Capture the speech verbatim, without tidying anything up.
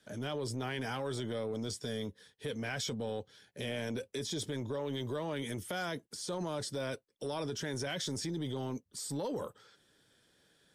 And that was nine hours ago when this thing hit Mashable, and it's just been growing and growing. In fact, so much that a lot of the transactions seem to be going slower.